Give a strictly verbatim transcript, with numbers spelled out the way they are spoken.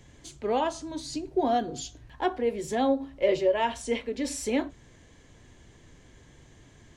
Nos próximos cinco anos, a previsão é gerar cerca de cento